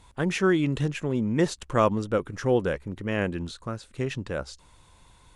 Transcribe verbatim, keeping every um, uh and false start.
I'm sure he intentionally missed problems about control deck and command in his classification test.